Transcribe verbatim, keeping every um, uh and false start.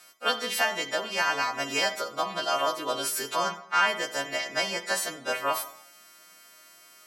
رد الفعل الدولي على عمليات ضم الأراضي والاستيطان عادة ما يتسم بالرفض.